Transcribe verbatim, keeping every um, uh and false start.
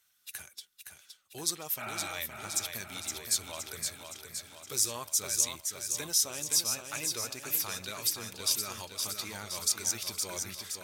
Ursula von der Leyen hat sich per Video zu Wort gemeldet. Besorgt sei sie, denn es seien zwei eindeutige Feinde aus dem Brüsseler Hauptquartier herausgesichtet worden,